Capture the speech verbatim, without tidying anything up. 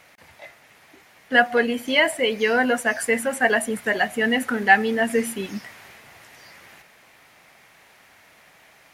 La policía selló los accesos a las instalaciones con láminas de zinc.